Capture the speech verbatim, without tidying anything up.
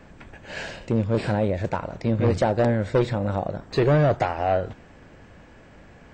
丁俊晖看来也是打了，丁俊晖的架杆是非常的好的。这杆要打